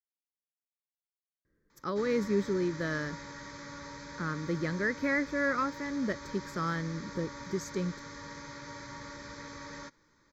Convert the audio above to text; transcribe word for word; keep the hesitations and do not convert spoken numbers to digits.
It's always usually the um, the younger character often that takes on the distinct